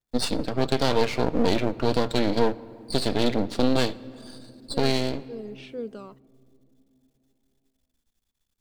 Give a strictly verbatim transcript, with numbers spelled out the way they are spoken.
事情。他说对他来说，每一首歌他都有用自己的一种分类，所以对，是的。